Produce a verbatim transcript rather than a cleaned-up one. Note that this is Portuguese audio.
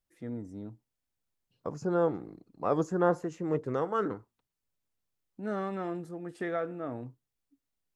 filmezinho. Mas você não, mas você não assiste muito não, mano? Não, não, não sou muito chegado, não.